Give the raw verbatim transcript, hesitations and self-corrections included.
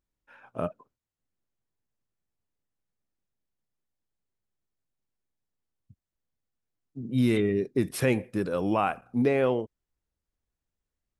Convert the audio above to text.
Uh, yeah, it tanked it a lot. Now,